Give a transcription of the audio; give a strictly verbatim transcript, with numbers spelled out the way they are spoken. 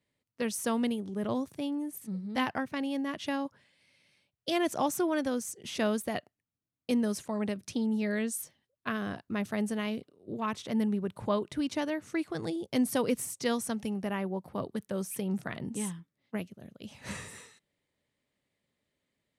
there's so many little things mm-hmm. that are funny in that show. And it's also one of those shows that in those formative teen years, uh, my friends and I watched, and then we would quote to each other frequently. And so it's still something that I will quote with those same friends yeah. regularly.